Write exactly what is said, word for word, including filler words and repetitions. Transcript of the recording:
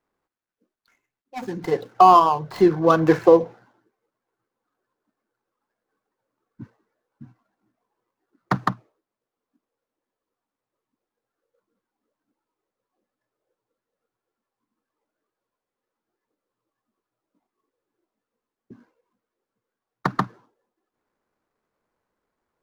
Isn't it all too wonderful?